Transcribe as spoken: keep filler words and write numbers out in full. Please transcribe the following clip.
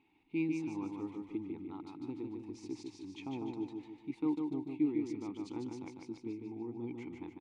He is, however, of opinion that, living with his sisters in childhood, he felt more curious about his own sex as being more remote from him.